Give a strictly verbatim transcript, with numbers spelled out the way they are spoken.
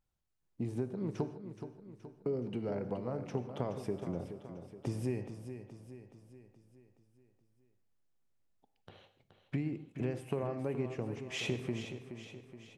İzledin mi? Çok çok çok övdüler bana. Çok tavsiye ettiler. Dizi. Bir restoranda geçiyormuş. Bir şefin